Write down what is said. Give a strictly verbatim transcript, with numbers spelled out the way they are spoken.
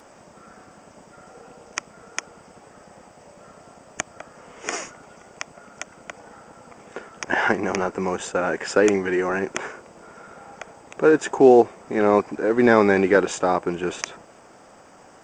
I know, not the most uh, exciting video, right? But it's cool, you know, every now and then you gotta stop and just